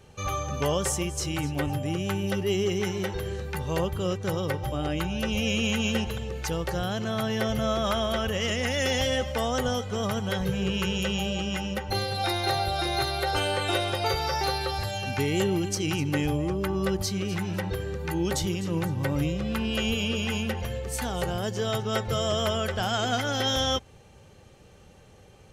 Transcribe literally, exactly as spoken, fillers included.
बसिछि मंदिरे भकत पाई चका नयन रे पलक नहीं देउछि नेउछि बुझिनु होई सारा जगतटा